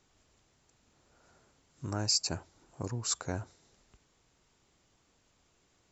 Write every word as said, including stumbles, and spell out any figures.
настя русская